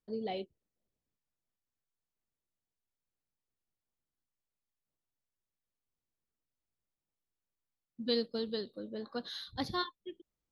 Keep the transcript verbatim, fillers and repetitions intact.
Light. बिल्कुल बिल्कुल बिल्कुल। अच्छा आपने